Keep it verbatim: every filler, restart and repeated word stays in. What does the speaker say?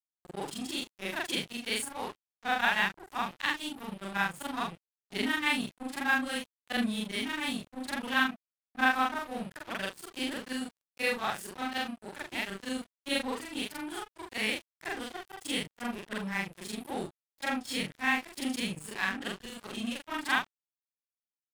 Bộ Chính trị về phát triển kinh tế xã hội và bảo đảm quốc phòng an ninh vùng đồng bằng sông Hồng đến năm hai nghìn không trăm ba mươi, tầm nhìn đến năm hai nghìn không trăm bốn mươi lăm, mà còn bao gồm các hoạt động xúc tiến đầu tư, kêu gọi sự quan tâm của các nhà đầu tư, hiệp hội doanh nghiệp trong nước, quốc tế, các đối tác phát triển trong việc đồng hành với chính phủ trong triển khai các chương trình dự án đầu tư có ý nghĩa quan trọng.